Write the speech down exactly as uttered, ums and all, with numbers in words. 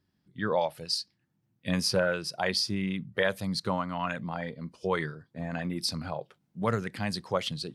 your office and says, I see bad things going on at my employer and I need some help, what are the kinds of questions that